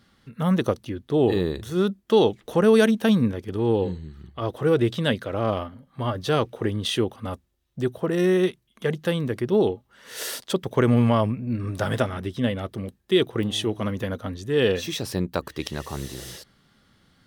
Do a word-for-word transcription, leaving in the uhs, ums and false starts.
なんでかっていうと、ええ、ずっとこれをやりたいんだけど、うん、あこれはできないからまあじゃあこれにしようかな。でこれやりたいんだけどちょっとこれもまあ、うん、ダメだなできないなと思ってこれにしようかなみたいな感じで取捨選択的な感じなんです。